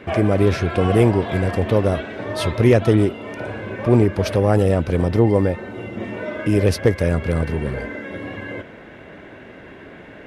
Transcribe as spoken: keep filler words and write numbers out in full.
Tima riješi u tom ringu i nakon toga su prijatelji, puni poštovanja jedan prema drugome i respekta jedan prema drugome.